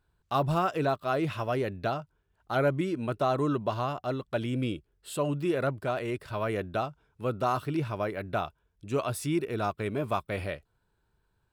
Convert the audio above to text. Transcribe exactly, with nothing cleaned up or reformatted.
ابھا علاقائی ہوائی اڈہ عربی مطار الأبها الإقليمي سعودی عرب کا ایک ہوائی اڈہ و داخلی ہوائی اڈہ جو عسیر علاقہ میں واقع ہے.